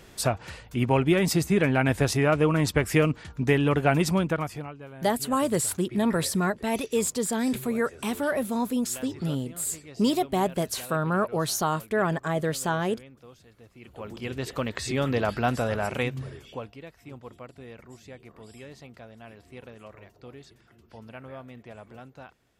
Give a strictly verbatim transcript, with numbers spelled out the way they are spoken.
y volvía a insistir en la necesidad de una inspección del Organismo Internacional de la Energía. That's why the Sleep Number Smart Bed is designed for your ever-evolving sleep needs. Need a bed that's firmer or softer on either side? Cualquier desconexión de la planta de la red, cualquier acción por parte de Rusia que podría desencadenar el cierre de los reactores, pondrá nuevamente a la planta